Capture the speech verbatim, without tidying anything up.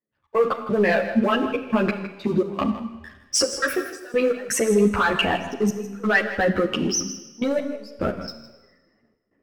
or call them at one eight hundred two G L O M. Support for this W X A W podcast is provided by Bookies, new and used books.